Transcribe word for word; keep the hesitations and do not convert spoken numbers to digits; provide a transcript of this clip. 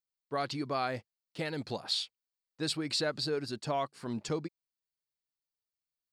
Brought to you by Canon Plus. This week's episode is a talk from Toby